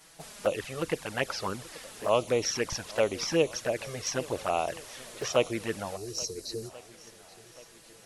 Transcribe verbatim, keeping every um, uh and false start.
But if you look at the next one, log base six of thirty-six, that can be simplified, just like we did in the last section.